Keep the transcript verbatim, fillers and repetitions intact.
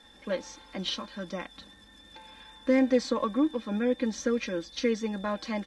place and shot her dead. Then they saw a group of American soldiers chasing about ten